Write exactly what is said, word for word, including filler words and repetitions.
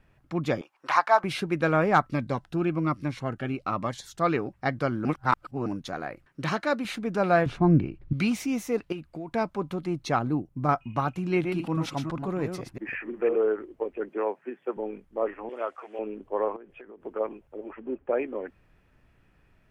পর্যায়ে ঢাকা বিশ্ববিদ্যালয়ে আপনার দপ্তর এবং আপনার সরকারি আবাসস্থলেও একদল লোক আক্রমণ চালায়। ঢাকা বিশ্ববিদ্যালয়ের সঙ্গে বিসিএস এর এই কোটা পদ্ধতি চালু বা বাতিলের কি কোনো সম্পর্ক রয়েছে? বিশ্ববিদ্যালয়ের উপাচার্য অফিস এবং বাসভবনে আক্রমণ করা হয়েছে গতকাল, এবং শুধু তাই নয়,